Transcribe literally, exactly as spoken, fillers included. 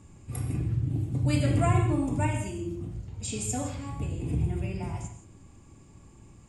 With the bright moon rising, she's so happy and relaxed.